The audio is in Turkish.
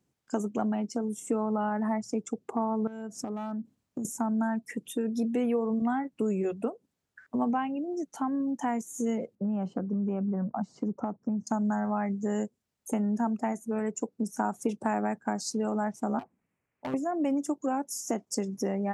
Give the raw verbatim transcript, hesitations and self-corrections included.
kazıklamaya çalışıyorlar, her şey çok pahalı falan, insanlar kötü gibi yorumlar duyuyordum. Ama ben gidince tam tersini yaşadım diyebilirim. Aşırı tatlı insanlar vardı. Senin tam tersi böyle çok misafirperver karşılıyorlar falan. O yüzden beni çok rahat hissettirdi.